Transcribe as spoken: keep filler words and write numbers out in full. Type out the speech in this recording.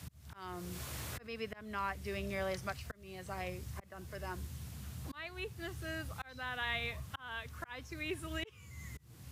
um, but maybe them not doing nearly as much for me as I had done for them. My weaknesses are that I uh, cry too easily.